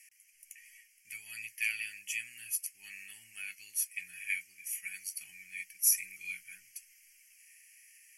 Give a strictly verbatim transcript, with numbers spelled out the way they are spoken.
The one Italian gymnast won no medals in a heavily France-dominated single event.